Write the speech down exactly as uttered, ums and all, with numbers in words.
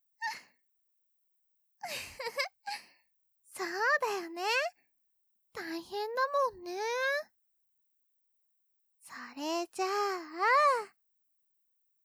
そうだよね。大変だもんね。それじゃあ